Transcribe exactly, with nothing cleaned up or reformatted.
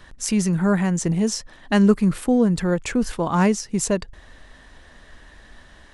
Seizing her hands in his and looking full into her truthful eyes, he said,